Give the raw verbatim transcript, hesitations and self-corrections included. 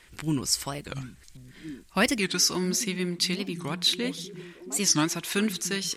Bonusfolge. Heute geht es um Sevim Çelebi-Göçlich. Sie ist neunzehnhundertfünfzig